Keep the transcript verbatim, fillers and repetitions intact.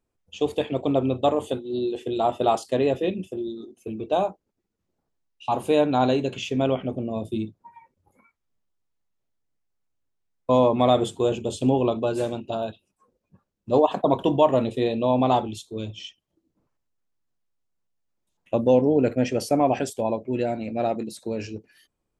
شفت احنا كنا بنتدرب في ال- في الع- في العسكريه فين، في ال- في البتاع، حرفيا على ايدك الشمال واحنا كنا واقفين. اه ملعب سكواش بس مغلق بقى زي ما انت عارف. ده هو حتى مكتوب بره ان في ان هو ملعب السكواش. طب بوريه لك ماشي، بس انا لاحظته على طول يعني ملعب السكواش ده.